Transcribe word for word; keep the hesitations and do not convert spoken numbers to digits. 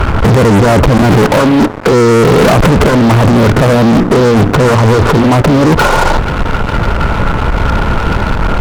ደረጃ ተመርቆም አፍሪካን ማህበር ተዋን ተዋህዶ ስልማት ነው